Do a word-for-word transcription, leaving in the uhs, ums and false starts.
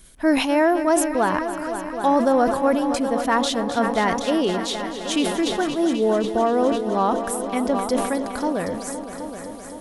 Her hair was black, although according to the fashion of that age, she frequently wore borrowed locks and of different colors.